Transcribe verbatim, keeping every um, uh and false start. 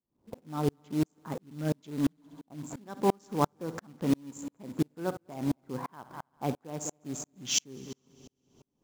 technologies are emerging, and Singapore's water companies can develop them to help address this issue.